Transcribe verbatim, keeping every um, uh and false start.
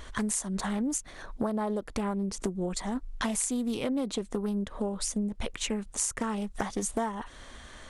And sometimes, when I look down into the water, I see the image of the winged horse in the picture of the sky that is there.